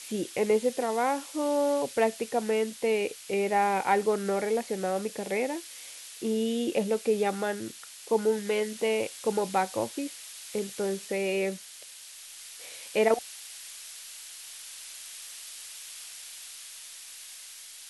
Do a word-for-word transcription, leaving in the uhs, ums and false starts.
Sí, en ese trabajo prácticamente era algo no relacionado a mi carrera y es lo que llaman comúnmente como back office. Entonces, era